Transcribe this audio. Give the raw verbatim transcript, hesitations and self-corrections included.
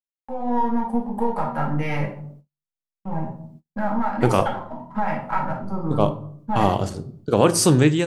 この広告多かったんで、うん。なまあ、レストラなんか、ンも、はい、あ、どうぞなんどうぞ。か、はい。ああ、そう。なんか割とそのメディア